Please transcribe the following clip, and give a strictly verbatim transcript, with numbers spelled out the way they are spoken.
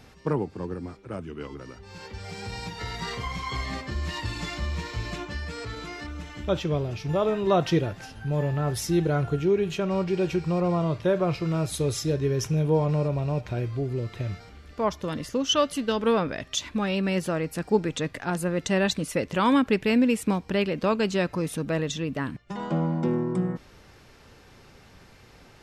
prvog programa Radio Beograda. Plaćivala Šundalen, Lačirat, Moro Navsi, Branko Đurić, ano Điraćut Noromano Tebašu na Sosija Divesnevo, Noromano Taj Buvlo Tem. Poštovani slušalci, dobro vam veče. Moje ime je Zorica Kubiček, a za večerašnji Svet Roma pripremili smo pregled događaja koji su obeležili dan.